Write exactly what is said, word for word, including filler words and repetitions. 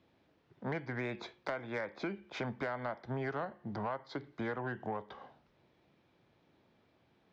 медведь тольятти чемпионат мира двадцать первый год